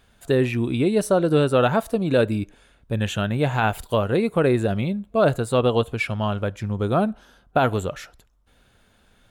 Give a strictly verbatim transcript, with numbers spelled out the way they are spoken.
ژوئیه سال دو هزار و هفت میلادی به نشانه هفت قاره کره زمین با احتساب قطب شمال و جنوبگان برگزار شد.